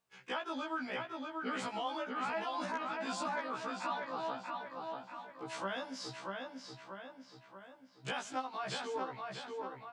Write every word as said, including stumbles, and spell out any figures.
God delivered me. God delivered There's me. a moment There's I don't have a desire for alcohol. But friends, friends, friends, friends, that's not my story. That's not my story.